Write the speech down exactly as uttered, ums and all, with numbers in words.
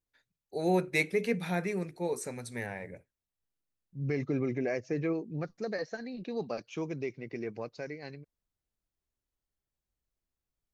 वो देखने के बाद ही उनको समझ में आएगा। बिल्कुल बिल्कुल, ऐसे जो मतलब ऐसा नहीं कि वो बच्चों के देखने के लिए बहुत सारी